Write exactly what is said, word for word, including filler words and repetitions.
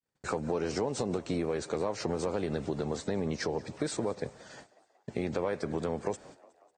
Їхав Борис Джонсон до Києва і сказав, що ми взагалі не будемо з ними нічого підписувати. І давайте будемо просто